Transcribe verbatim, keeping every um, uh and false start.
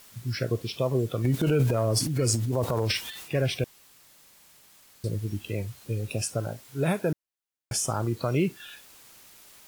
újságot is tavaly óta működött, de az igazi hivatalos kereskedelmi tizenötödikén kezdte meg. Lehet-e számítani,